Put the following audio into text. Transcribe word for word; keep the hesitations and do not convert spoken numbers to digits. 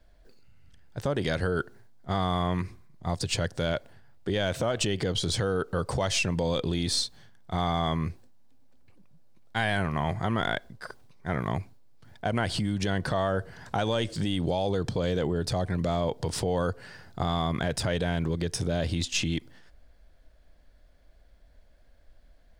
I thought he got hurt. Um, I'll have to check that. But yeah, I thought Jacobs was hurt or questionable at least. Um, I, I don't know. I'm not, I don't know. I'm not huge on Carr. I liked the Waller play that we were talking about before um, at tight end. We'll get to that. He's cheap.